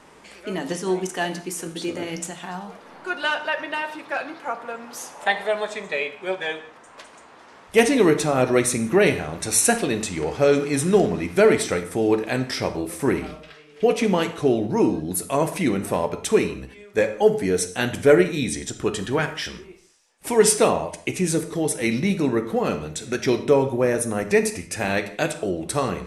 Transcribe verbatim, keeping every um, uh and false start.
You know, there's always going to be somebody there to help. Good luck, let me know if you've got any problems. Thank you very much indeed, will do. Getting a retired racing greyhound to settle into your home is normally very straightforward and trouble-free. What you might call rules are few and far between. They're obvious and very easy to put into action. For a start, it is of course a legal requirement that your dog wears an identity tag at all times.